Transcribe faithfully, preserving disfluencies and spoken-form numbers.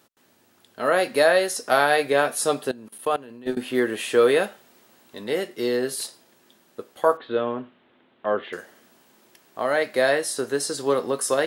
Alright guys, I got something fun and new here to show you, and it is the Park Zone Archer. Alright guys, so this is what it looks like.